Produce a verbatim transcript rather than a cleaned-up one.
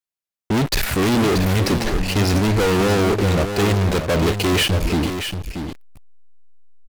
Reed freely admitted his legal role in obtaining the publication fee.